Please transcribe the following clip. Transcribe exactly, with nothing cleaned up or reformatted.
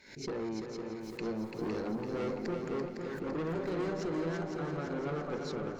Si quisiéramos de esto, lo primero que haría sería amarrar a la persona.